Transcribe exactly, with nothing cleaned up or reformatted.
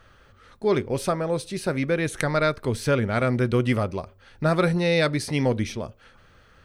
Kvôli osamelosti sa vyberie s kamarátkou Sally na rande do divadla. Navrhne jej, aby s ním odišla.